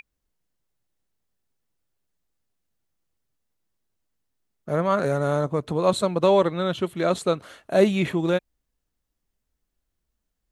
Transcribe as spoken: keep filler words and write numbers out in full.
انا ما يعني انا كنت اصلا بدور ان انا اشوف لي اصلا اي شغلانه